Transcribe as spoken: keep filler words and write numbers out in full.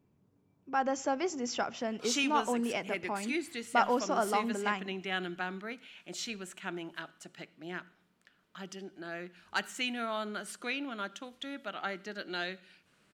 But the service disruption is she not was only ex- at the point, but also the along the line. Happening down in Bunbury, and she was coming up to pick me up. I didn't know. I'd seen her on a screen when I talked to her, but I didn't know